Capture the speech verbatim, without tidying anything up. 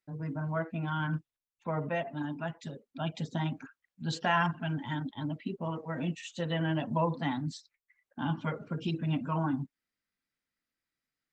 that we've been working on for a bit, and I'd like to like to thank the staff and and and the people that were interested in it at both ends uh, for for keeping it going.